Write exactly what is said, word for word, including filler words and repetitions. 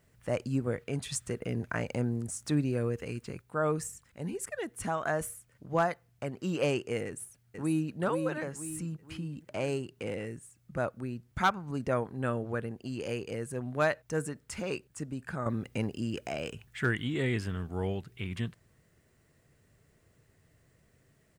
that you were interested in. I am in studio with A J Gross, and he's going to tell us what an E A is. We know we, what a we, C P A we, is, but we probably don't know what an E A is, and what does it take to become an E A? Sure, E A is an enrolled agent.